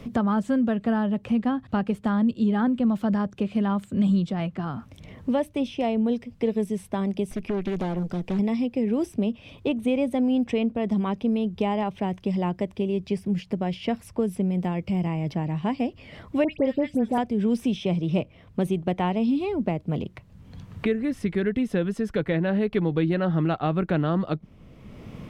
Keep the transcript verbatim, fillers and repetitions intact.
तवाज़ुन बरकरार रखेगा। पाकिस्तान ईरान के मफादात के खिलाफ नहीं जाएगा। वस्त एशियाई मुल्क किर्गिज़स्तान के सिक्योरिटी इदारों का कहना है कि रूस में एक ज़ेरे ज़मीन ट्रेन पर धमाके में ग्यारह अफराद की हलाकत के लिए जिस मुश्तबा शख्स को जिम्मेदार ठहराया जा रहा है वह किर्गिज़ निज़ात रूसी शहरी है। मज़ीद बता रहे हैं Ubaid Malik. Kyrgyz security services का कहना है कि मुबैना हमला आवर का नाम